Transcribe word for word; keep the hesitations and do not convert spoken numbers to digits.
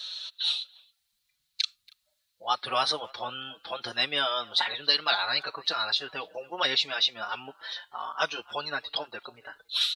와 들어와서 뭐 돈 돈 더 내면 뭐 잘해준다 이런 말 안 하니까 걱정 안 하셔도 되고 공부만 열심히 하시면 안, 어, 아주 본인한테 도움 될 겁니다.